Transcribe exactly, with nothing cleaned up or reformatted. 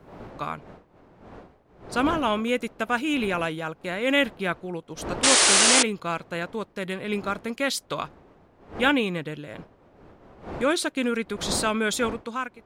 mukaan. Samalla on mietittävä hiilijalanjälkeä, energiakulutusta, tuotteiden elinkaarta ja tuotteiden elinkaarten kestoa ja niin edelleen. Joissakin yrityksissä on myös jouduttu harkitsemaan